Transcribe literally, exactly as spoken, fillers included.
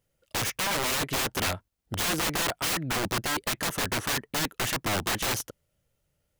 अष्टविनायक यात्रा ज्या जाग्यार आठ गणपती एका फाटोफाट एक अशे पळोवपाचे आसता।